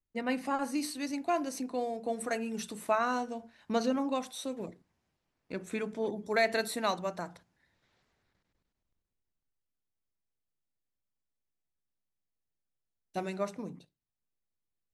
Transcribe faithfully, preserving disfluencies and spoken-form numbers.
Minha mãe faz isso de vez em quando, assim com, com um franguinho estufado, mas eu não gosto do sabor. Eu prefiro o pu- o puré tradicional de batata. Também gosto muito.